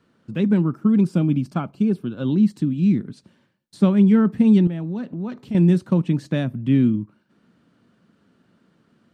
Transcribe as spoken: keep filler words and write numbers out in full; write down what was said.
They've been recruiting some of these top kids for at least two years. So in your opinion, man, what what can this coaching staff do